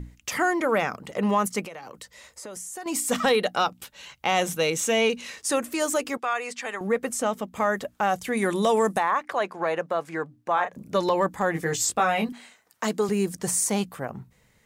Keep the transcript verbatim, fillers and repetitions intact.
turned around and wants to get out. So sunny side up, as they say. So it feels like your body is trying to rip itself apart uh, through your lower back, like right above your butt, the lower part of your spine. I believe the sacrum.